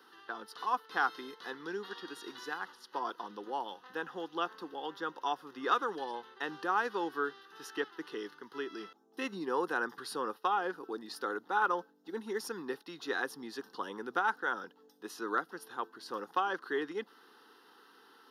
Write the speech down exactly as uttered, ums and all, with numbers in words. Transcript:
Bounce off Cappy and maneuver to this exact spot on the wall. Then hold left to wall jump off of the other wall and dive over to skip the cave completely. Did you know that in Persona five, when you start a battle, you can hear some nifty jazz music playing in the background? This is a reference to how Persona five created the